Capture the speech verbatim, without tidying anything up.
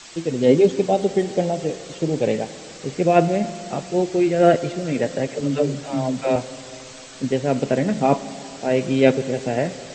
ठीक है जाएगी, उसके बाद तो प्रिंट करना से शुरू करेगा। इसके बाद में आपको कोई ज़्यादा इशू नहीं रहता है कि मतलब आपका जैसा आप बता रहे हैं ना हाफ आएगी या कुछ ऐसा है।